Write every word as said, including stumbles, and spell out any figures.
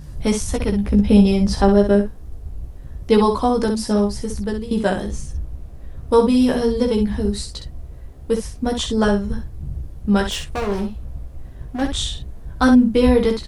his second companions, however, they will call themselves his believers, will be a living host, with much love, much folly, much unbearded